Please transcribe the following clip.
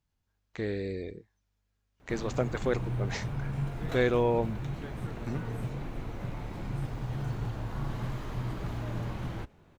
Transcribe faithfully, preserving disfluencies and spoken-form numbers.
que, que es bastante fuerte también. Pero ujú,